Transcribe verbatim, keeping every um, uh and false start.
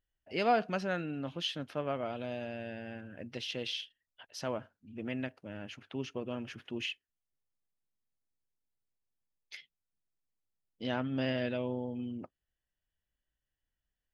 ايه رأيك مثلا نخش نتفرج على الدشاش سوا، بما انك ما شفتوش برضه انا ما شفتوش. يا عم لو